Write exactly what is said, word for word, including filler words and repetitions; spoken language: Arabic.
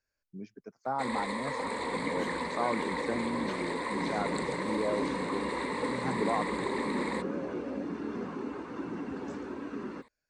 مش بتتفاعل مع الناس تفاعل انساني ومشاعر انسانيه وبنحب بعض.